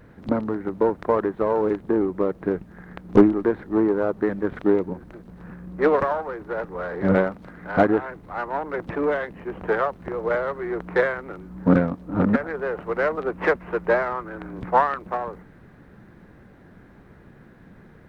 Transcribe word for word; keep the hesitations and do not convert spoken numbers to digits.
members of both parties always do, but uh, we will disagree without being disagreeable. You were always that way. Yeah. I just, I'm, I'm only too anxious to help you wherever you can. And well, I'll tell you this, whatever the chips are down in foreign policy,